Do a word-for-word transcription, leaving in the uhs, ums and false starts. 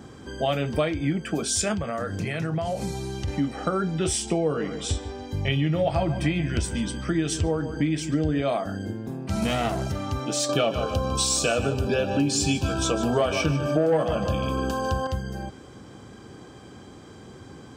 Want to invite you to a seminar at Gander Mountain? You've heard the stories, and you know how dangerous these prehistoric beasts really are. Now, discover the seven deadly secrets of Russian boar hunting.